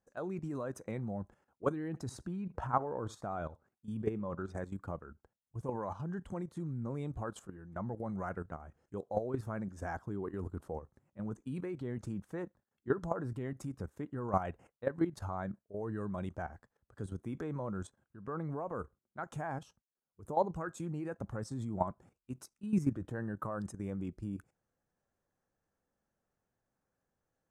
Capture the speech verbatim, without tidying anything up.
L E D lights, and more. Whether you're into speed, power, or style, eBay Motors has you covered. With over one hundred twenty-two million parts for your number one ride or die, you'll always find exactly what you're looking for. And with eBay Guaranteed Fit, your part is guaranteed to fit your ride every time or your money back. Because with eBay Motors, you're burning rubber, not cash. With all the parts you need at the prices you want, it's easy to turn your car into the M V P